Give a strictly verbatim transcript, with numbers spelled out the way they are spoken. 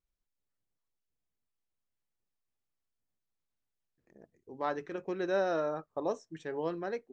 وبعد كده كل ده خلاص مش هيبقى هو الملك.